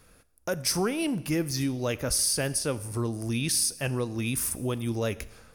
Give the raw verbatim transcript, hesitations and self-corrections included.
a dream gives you like a sense of release and relief when you like